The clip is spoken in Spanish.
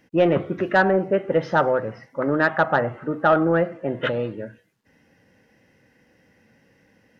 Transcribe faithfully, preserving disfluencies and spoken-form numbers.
Tiene típicamente tres sabores, con una capa de fruta o nuez entre ellos.